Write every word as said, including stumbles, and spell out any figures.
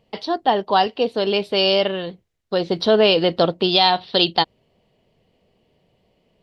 Hecho tal cual que suele ser pues hecho de, de tortilla frita.